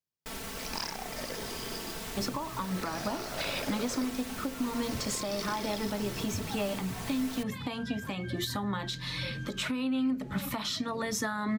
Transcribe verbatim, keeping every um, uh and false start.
musical on Broadway, and I just want to take a quick moment to say hi to everybody at P C P A and thank you, thank you, thank you so much. The training, the professionalism,